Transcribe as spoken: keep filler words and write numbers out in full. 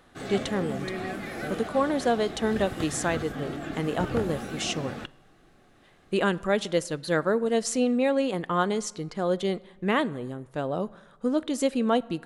determined, but the corners of it turned up decidedly, and the upper lip was short. The unprejudiced observer would have seen merely an honest, intelligent, manly young fellow who looked as if he might be